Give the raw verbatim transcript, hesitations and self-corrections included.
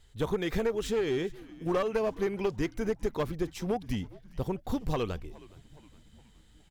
যখন এখানে বসে উড়াল দেওয়া প্লেনগুলো দেখতে দেখতে কফিতে চুমুক দিই তখন খুব ভালো লাগে।